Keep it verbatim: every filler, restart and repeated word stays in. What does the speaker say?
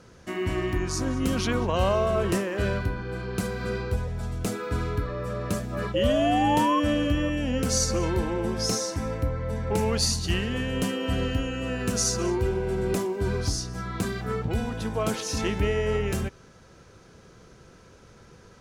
Жизнь желаем Иисус, пусть Иисус, путь ваш семейный.